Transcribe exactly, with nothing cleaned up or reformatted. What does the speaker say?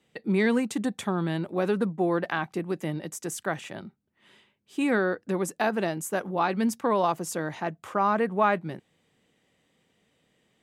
merely to determine whether the board acted within its discretion. Here, there was evidence that Weidman's parole officer had prodded Weidman